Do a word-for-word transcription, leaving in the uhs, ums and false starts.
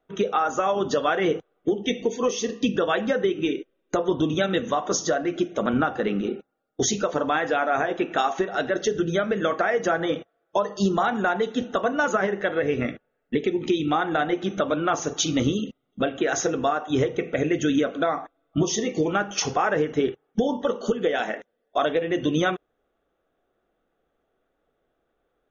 उनके आज़ाओ जवारे उनके कुफ्र और शिर्क की गवाहियां देंगे, तब वो दुनिया में वापस जाने की तमन्ना करेंगे। उसी का फरमाया जा रहा है कि काफिर अगरचे दुनिया में लौटाए जाने और ईमान लाने की तमन्ना जाहिर कर रहे हैं, लेकिन उनके ईमान लाने की तमन्ना सच्ची नहीं, बल्कि असल बात यह है कि पहले जो ये अपना मुशरिक होना छुपा रहे थे वो उन पर खुल गया है। और अगर इन्हें दुनिया में